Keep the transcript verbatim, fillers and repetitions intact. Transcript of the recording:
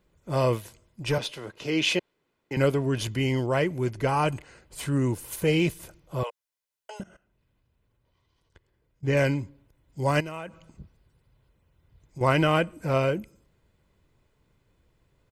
of justification, in other words, being right with God through faith alone, then why not, why not uh,